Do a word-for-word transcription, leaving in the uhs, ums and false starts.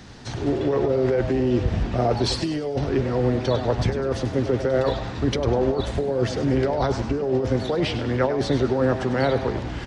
Whether that be uh, the steel, you know, when you talk about tariffs and things like that, when you talk about workforce, I mean, it all has to deal with inflation. I mean, all these things are going up dramatically.